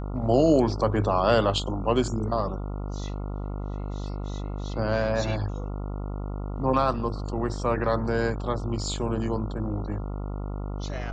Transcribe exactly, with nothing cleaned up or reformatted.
Molta pietà, eh, lasciano un po' a desiderare. Sì, sì, sì, sì, sì. Sì, Cioè, poi non hanno tutta questa grande trasmissione di contenuti. cioè